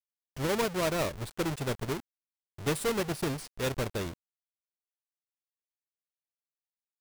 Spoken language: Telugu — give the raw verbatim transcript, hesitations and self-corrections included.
స్ట్రోమా ద్వారా విస్తరించినప్పుడు డెసోమెటసిల్స్ ఏర్పడతాయి.